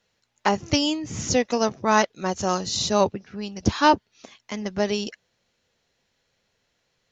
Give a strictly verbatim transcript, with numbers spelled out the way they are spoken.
A thin circle of bright metal showed between the top and the body